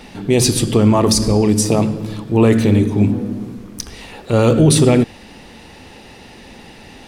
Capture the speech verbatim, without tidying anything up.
mjesecu, to je Marovska ulica u Lekeniku. U suradnji